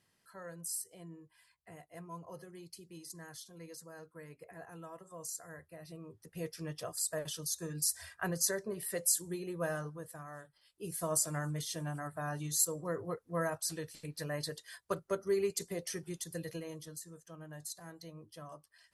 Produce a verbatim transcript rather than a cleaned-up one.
currents in uh, among other E T Bs nationally as well, Greg. A, a lot of us are getting the patronage of special schools, and it certainly fits really well with our ethos and our mission and our values. So we're we're, we're absolutely delighted. But but really to pay tribute to the Little Angels, who have done an outstanding job